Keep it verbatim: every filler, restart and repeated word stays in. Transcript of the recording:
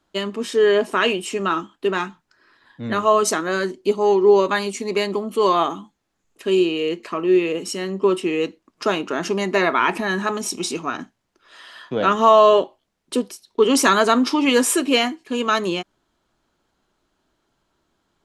边不是法语区嘛，对吧？然嗯后想着以后如果万一去那边工作，可以考虑先过去转一转，顺便带着娃看看他们喜不喜欢。然对，后就我就想着咱们出去四天，可以吗你？